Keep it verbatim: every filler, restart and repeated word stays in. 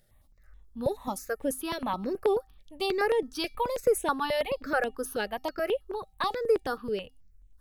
ମୋ ହସଖୁସିଆ ମାମୁଁଙ୍କୁ ଦିନର ଯେକୌଣସି ସମୟରେ ଘରକୁ ସ୍ୱାଗତ କରି ମୁଁ ଆନନ୍ଦିତ ହୁଏ।